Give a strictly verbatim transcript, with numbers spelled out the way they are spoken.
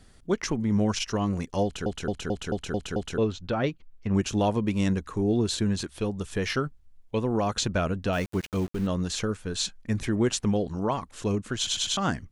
Which will be more strongly altered, altered, altered, altered, altered, altered. Closed dike, in which lava began to cool as soon as it filled the fissure, or the rocks about a dike which opened on the surface and through which the molten rock flowed for some time?